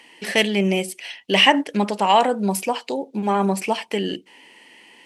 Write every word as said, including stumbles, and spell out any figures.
الخير للناس، لحد ما تتعارض مصلحته مع مصلحة ال